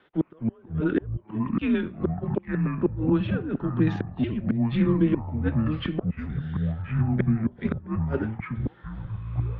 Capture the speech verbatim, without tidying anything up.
Porque hoje eu comprei esse aqui e perdi no meio do último.